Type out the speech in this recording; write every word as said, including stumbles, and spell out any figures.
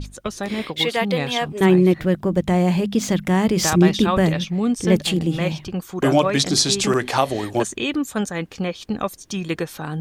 Shri Dalton ने अब nine network को बताया है कि सरकार इस नीति पर लचीली है।